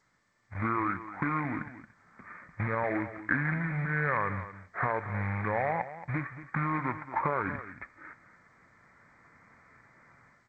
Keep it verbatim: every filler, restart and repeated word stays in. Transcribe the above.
very clearly. Now, if any man have not the Spirit of Christ,